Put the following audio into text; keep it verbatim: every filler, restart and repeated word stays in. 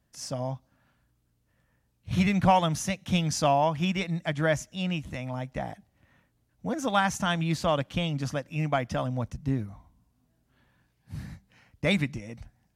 Saul. He didn't call him King Saul. He didn't address anything like that. When's the last time you saw the king just let anybody tell him what to do? David did.